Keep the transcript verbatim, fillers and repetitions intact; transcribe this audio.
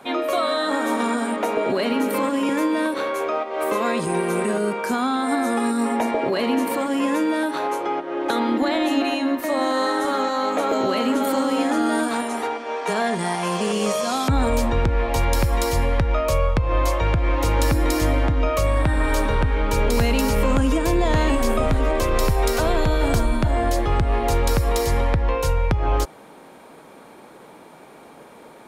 for, waiting for your love, for you to come, waiting for your love, I'm waiting for, waiting for your love, the light is on. Waiting for your love, oh.